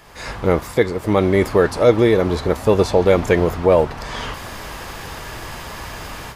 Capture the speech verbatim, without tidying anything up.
I'm going to fix it from underneath where it's ugly, and I'm just going to fill this whole damn thing with weld.